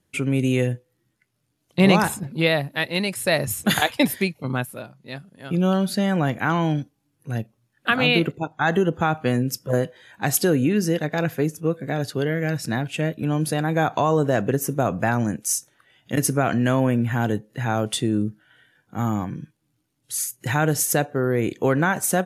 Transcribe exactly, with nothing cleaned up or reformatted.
social media. In ex- yeah, in excess. I can speak for myself. Yeah, yeah. You know what I'm saying? Like, I don't, like, I mean, I do the pop, I do the pop-ins, but I still use it. I got a Facebook, I got a Twitter, I got a Snapchat. You know what I'm saying? I got all of that, but it's about balance, and it's about knowing how to how to um how to separate or not separate.